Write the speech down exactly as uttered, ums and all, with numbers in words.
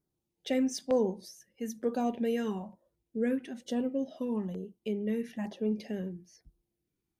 James Wolfe, his brigade major, wrote of General Hawley in no flattering terms.